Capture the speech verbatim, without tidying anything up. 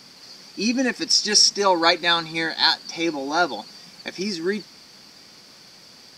even if it's just still right down here at table level, if he's re